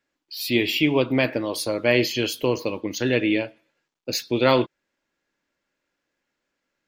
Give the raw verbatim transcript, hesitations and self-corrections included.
Si així ho admeten els serveis gestors de la conselleria, es podrà utilitzar